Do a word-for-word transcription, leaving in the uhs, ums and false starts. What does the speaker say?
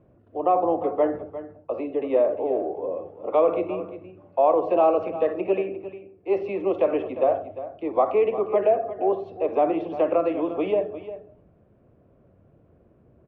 ਉਹਨਾਂ ਕੋਲੋਂ ਇਕਵਿਪਮੈਂਟ ਅਸੀਂ ਜਿਹੜੀ ਹੈ ਉਹ ਰਿਕਵਰ ਕੀਤੀ ਔਰ ਉਸ ਦੇ ਨਾਲ ਅਸੀਂ ਟੈਕਨੀਕਲੀ ਇਸ ਚੀਜ਼ ਨੂੰ ਸਟੈਬਲਿਸ਼ ਕੀਤਾ ਕਿ ਵਾਕਈ ਜਿਹੜੀ ਇਕਵਿਪਮੈਂਟ ਹੈ ਉਸ ਐਗਜ਼ਾਮੀਨੇਸ਼ਨ ਸੈਂਟਰਾਂ 'ਤੇ ਯੂਜ਼ ਹੋਈ ਹੈ